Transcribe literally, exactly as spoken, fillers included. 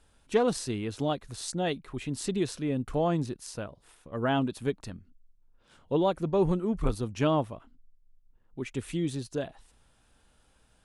Jealousy is like the snake which insidiously entwines itself around its victim, or like the Bohun Upas of Java, which diffuses death.